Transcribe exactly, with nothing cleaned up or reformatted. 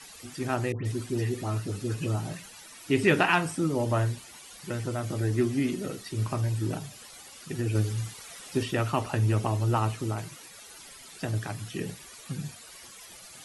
其他那边是直接去把它显示出来，也是有在暗示我们人生当中的忧郁的情况样子啊，有些人就需要靠朋友把我们拉出来，这样的感觉，嗯。